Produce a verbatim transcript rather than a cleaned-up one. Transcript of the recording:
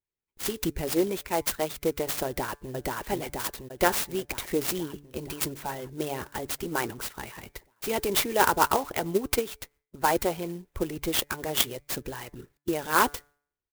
Die Persönlichkeitsrechte des Soldaten, Soldaten, das wiegt für sie in diesem Fall mehr als die Meinungsfreiheit. Sie hat den Schüler aber auch ermutigt, weiterhin politisch engagiert zu bleiben. Ihr Rat: